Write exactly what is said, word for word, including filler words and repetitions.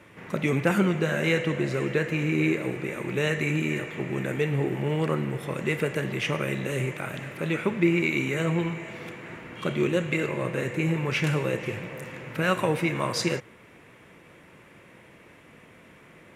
قد يمتحن الداعية بزوجته أو بأولاده يطلبون منه أمورا مخالفة لشرع الله تعالى، فلحبه إياهم قد يلبي رغباتهم وشهواتهم فيقع في معصية